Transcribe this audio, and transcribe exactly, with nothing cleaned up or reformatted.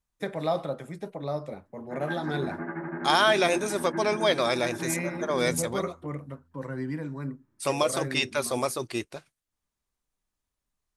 Te por la otra, te fuiste por la otra, por borrar la mala. Ah, y la gente se fue por el bueno. Ay, la gente es Sí, se controversia. fue Bueno, por, por, por revivir el bueno, son por borrar el masoquistas, son malo. masoquistas.